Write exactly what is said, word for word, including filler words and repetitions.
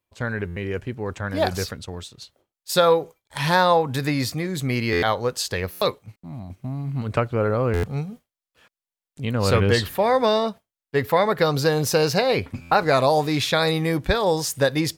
alternative media. People were turning yes. to different sources. So how do these news media outlets stay afloat? Mm-hmm. We talked about it earlier. Mm-hmm. You know what so it is. So Big Pharma, Big Pharma comes in and says, hey, I've got all these shiny new pills that these